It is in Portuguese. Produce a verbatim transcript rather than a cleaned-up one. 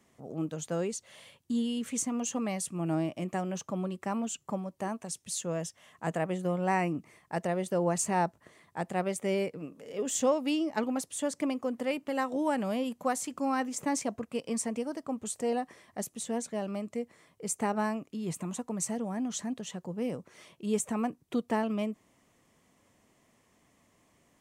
un dos dois, e fixemos o mesmo, non? Entón nos comunicamos como tantas persoas a través do online, a través do WhatsApp, a través de... Eu só vi algunhas persoas que me encontrei pela rúa, non é? E quasi con a distancia, porque en Santiago de Compostela as persoas realmente estaban, e estamos a comezar o ano santo xacobeo, e estaban totalmente